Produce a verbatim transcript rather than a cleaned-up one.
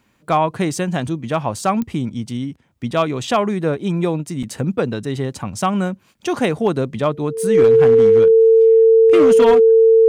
高，可以生产出比较好商品以及比较有效率的应用自己成本的这些厂商呢，就可以获得比较多资源和利润。譬如说